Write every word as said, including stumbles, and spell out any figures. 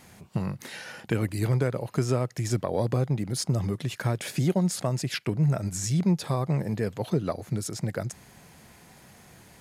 Der Regierende hat auch gesagt, diese Bauarbeiten, die müssten nach Möglichkeit vierundzwanzig Stunden an sieben Tagen in der Woche laufen. Das ist eine ganz